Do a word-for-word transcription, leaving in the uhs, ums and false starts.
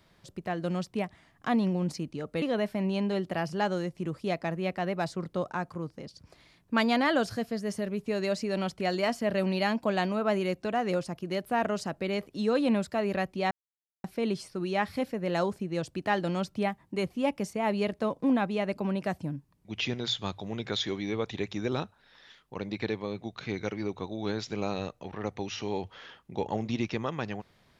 Hospital Donostia a ningún sitio, pero sigue defendiendo el traslado de cirugía cardíaca de Basurto a Cruces. Mañana los jefes de servicio de Osi Donostialdea se reunirán con la nueva directora de Osakidetza, Rosa Pérez, y hoy en Euskadi Irratia, Félix Zubia, jefe de la U C I de Hospital Donostia, decía que se ha abierto una vía de comunicación. Gutxienez, ba, komunikazio bide bat ireki dela, oraindik ere guk garbi daukagu ez dela aurrera pauso handirik eman, baina